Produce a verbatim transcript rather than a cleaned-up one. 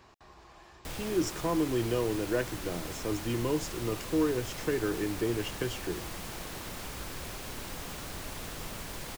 He is commonly known and recognized as the most notorious traitor in Danish history.